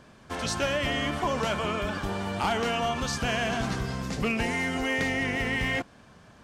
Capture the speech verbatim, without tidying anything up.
To stay forever, I will understand. Believe me.